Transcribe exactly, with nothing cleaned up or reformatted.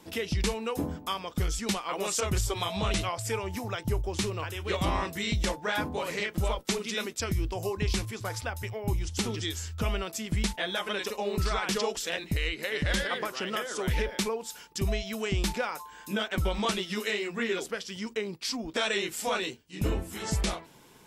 In case you don't know, I'm a consumer, I want service on my money. I'll sit on you like Yokozuna. Your R and B, your rap, or hip-hop, Fuji. Let me tell you, the whole nation feels like slapping all you stooges. Coming on T V and laughing at your own dry jokes. And hey, hey, hey, about your not so hip clothes. To me, you ain't got nothing but money. You ain't real, especially you ain't true. That ain't funny. You know, free stop.